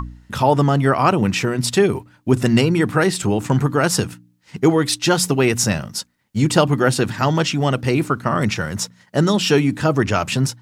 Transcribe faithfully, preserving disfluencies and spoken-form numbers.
Call them on your auto insurance too with the Name Your Price tool from Progressive. It works just the way it sounds. You tell Progressive how much you want to pay for car insurance, and they'll show you coverage options